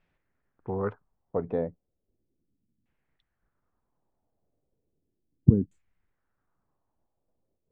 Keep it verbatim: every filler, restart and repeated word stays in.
¿Por? ¿Por qué? Pues